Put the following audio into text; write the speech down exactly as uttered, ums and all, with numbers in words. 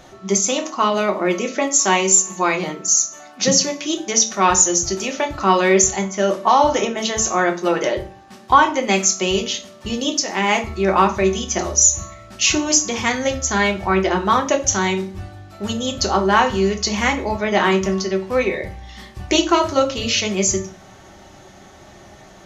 the same color or different size variants. Just repeat this process to different colors until all the images are uploaded. On the next page, you need to add your offer details. Choose the handling time or the amount of time we need to allow you to hand over the item to the courier. Pickup location is